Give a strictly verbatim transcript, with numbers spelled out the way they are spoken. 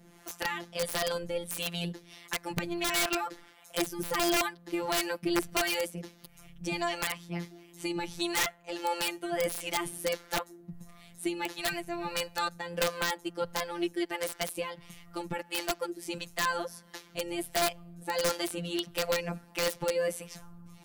Mostrar el salón del civil, acompáñenme a verlo. Es un salón, qué bueno que les puedo decir, lleno de magia. ¿Se imaginan el momento de decir acepto? ¿Se imaginan ese momento tan romántico, tan único y tan especial, compartiendo con tus invitados en este salón de civil? Qué bueno, ¿qué les puedo decir?